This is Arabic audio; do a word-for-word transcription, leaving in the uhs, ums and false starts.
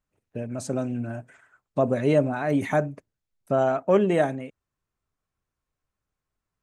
مثلا طبيعية مع أي حد. فقول لي يعني